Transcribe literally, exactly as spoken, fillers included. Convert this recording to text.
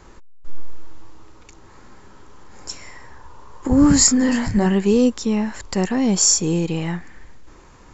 познер норвегия вторая серия